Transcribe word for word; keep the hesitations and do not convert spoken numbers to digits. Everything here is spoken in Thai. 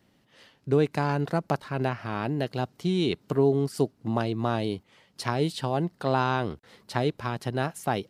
โดยการรับประทานอาหารนะครับที่ปรุงสุกใหม่ๆใช้ช้อนกลางใช้ภาชนะใส่